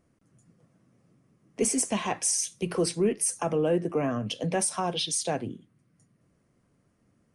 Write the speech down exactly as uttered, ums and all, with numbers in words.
This is perhaps because roots are below the ground and thus harder to study.